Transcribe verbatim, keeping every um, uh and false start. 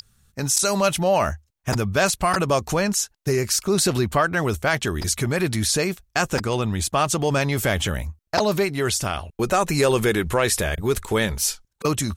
and so much more. And the best part about Quince, they exclusively partner with factories committed to safe, ethical, and responsible manufacturing. Elevate your style without the elevated price tag with Quince. Go to